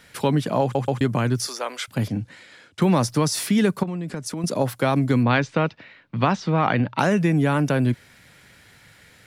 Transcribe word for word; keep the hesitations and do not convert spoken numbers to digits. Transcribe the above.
Ich freue mich auch, auch wir beide zusammen sprechen. Thomas, du hast viele Kommunikationsaufgaben gemeistert. Was war in all den Jahren deine